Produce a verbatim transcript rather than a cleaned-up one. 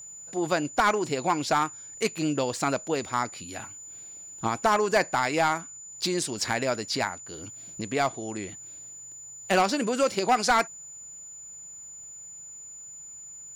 部分，大陆铁矿砂已经落三十八趴去啊！啊，大陆在打压金属材料的价格，你不要忽略。哎，老师，你不是说铁矿砂